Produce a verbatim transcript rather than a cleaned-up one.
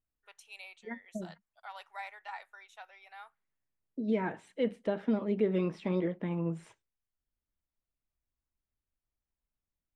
of teenagers yes. that are like ride or die for each other, you know? Yes, it's definitely giving Stranger Things.